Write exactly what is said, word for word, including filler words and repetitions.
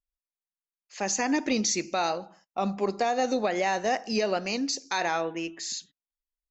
Façana principal amb portada dovellada i elements heràldics.